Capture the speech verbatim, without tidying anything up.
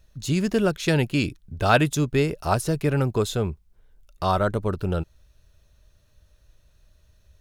జీవిత లక్ష్యానికి దారి చూపే ఆశాకిరణం కోసం ఆరాటపడుతున్నాను.